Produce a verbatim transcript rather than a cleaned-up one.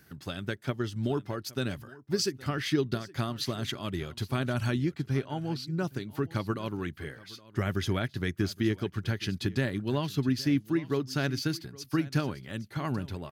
plan that covers more parts than ever. Visit carshield.com slash audio to find out how you could pay almost nothing for covered auto repairs. Drivers who activate this vehicle protection today will also receive free roadside assistance, free towing, and car rental